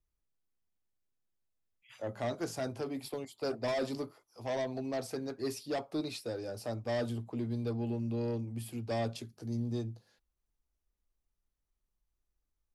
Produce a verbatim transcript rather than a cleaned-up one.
Ya kanka sen tabii ki sonuçta dağcılık falan bunlar senin hep eski yaptığın işler yani. Sen dağcılık kulübünde bulundun, bir sürü dağa çıktın, indin.